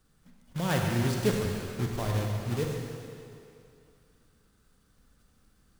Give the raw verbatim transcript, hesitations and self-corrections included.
My view is different, replied Edith.